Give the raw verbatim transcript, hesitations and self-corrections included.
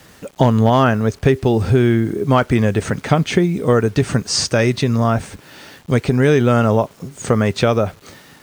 online with people who might be in a different country or at a different stage in life. We can really learn a lot from each other.